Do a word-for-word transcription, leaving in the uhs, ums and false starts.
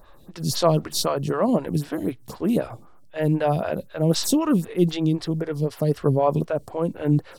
to decide which side you're on. It was very clear. And uh, and I was sort of edging into a bit of a faith revival at that point, and